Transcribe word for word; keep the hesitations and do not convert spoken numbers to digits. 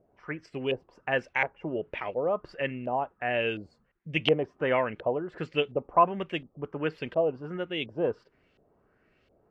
treats the wisps as actual power-ups and not as the gimmicks they are in colors. Because the, the problem with the with the wisps in colors isn't that they exist.